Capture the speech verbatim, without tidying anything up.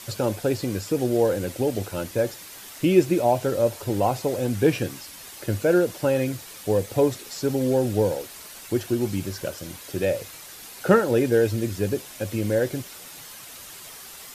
on placing the Civil War in a global context, he is the author of Colossal Ambitions, Confederate Planning for a Post-Civil War World, which we will be discussing today. Currently, there is an exhibit at the American